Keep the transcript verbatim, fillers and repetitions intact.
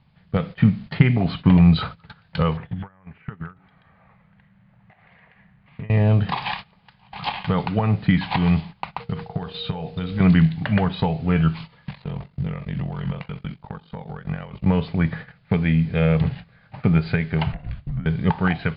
about two tablespoons of brown sugar, and about one teaspoon of coarse salt. There's going to be more salt later, so we don't need to worry about that. The coarse salt right now is mostly for the um, for the sake of the abrasive